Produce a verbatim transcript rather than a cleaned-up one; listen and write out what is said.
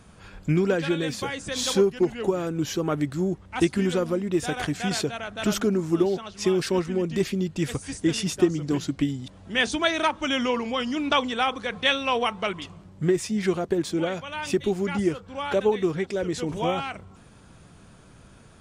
Nous, la jeunesse, ce pourquoi nous sommes avec vous et que nous a valu des sacrifices, tout ce que nous voulons, c'est un changement définitif et systémique dans ce pays. Mais si je rappelle cela, c'est pour vous dire qu'avant de réclamer son droit,